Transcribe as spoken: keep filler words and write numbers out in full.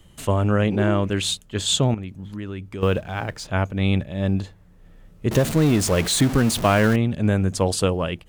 fun right now. There's just so many really good acts happening, and it definitely is like super inspiring. And then it's also like